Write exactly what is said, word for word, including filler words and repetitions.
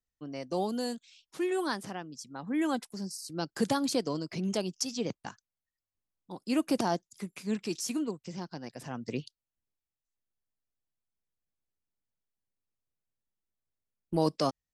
때문에 너는 훌륭한 사람이지만, 훌륭한 축구 선수지만, 그 당시에 너는 굉장히 찌질했다. 어, 이렇게 다, 그, 그렇게, 지금도 그렇게 생각하니까, 사람들이. 뭐 어떤,